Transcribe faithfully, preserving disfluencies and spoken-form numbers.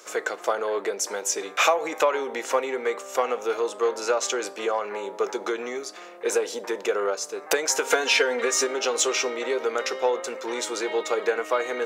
F A Cup final against Man City. How he thought it would be funny to make fun of the Hillsborough disaster is beyond me, but the good news is that he did get arrested. Thanks to fans sharing this image on social media, the Metropolitan Police was able to identify him